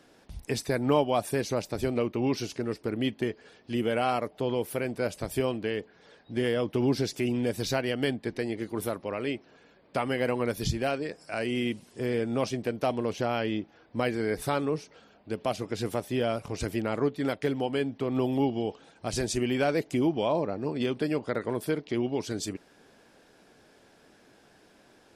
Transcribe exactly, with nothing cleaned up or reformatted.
este novo acceso á estación de autobuses que nos permite liberar todo o frente da estación de, de autobuses que innecesariamente teñen que cruzar por ali. Tamén era unha necesidade, aí eh, nós intentámoslo xa hai máis de dez anos, de paso que se facía Josefina Arruti, naquel momento non hubo a sensibilidade que hubo ahora, non? E eu teño que reconocer que hubo sensibilidade.